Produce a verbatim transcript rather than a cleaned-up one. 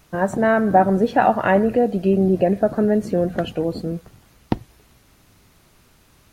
Maßnahmen waren sicher auch einige, die gegen die Genfer Konvention verstoßen.